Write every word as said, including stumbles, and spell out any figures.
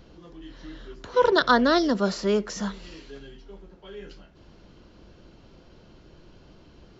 порно анального секса